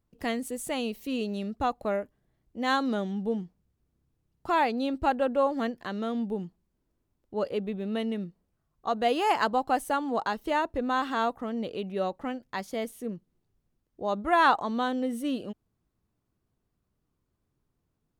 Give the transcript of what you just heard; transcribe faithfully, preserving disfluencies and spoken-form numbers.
kansesan fii nyimpa kor n'amambom kɔr nyimpa dodow hɔn amambom wɔ ebibiman mu. Ɔbɛyɛɛ abakɔsɛm wɔ afe apem ahaakron na aduɔkron ahyɛse mu, wɔ bere a ɔman no dzii